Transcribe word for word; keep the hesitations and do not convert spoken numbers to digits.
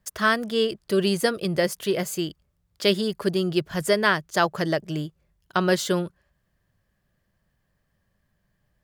ꯔꯥꯖꯁꯊꯥꯟꯒꯤ tourism industry ꯑꯁꯤ ꯆꯍꯤ ꯈꯨꯗꯤꯡꯒꯤ ꯐꯖꯅ ꯆꯥꯎꯈꯠꯂꯛꯂꯤ ꯑꯃꯁꯨꯡ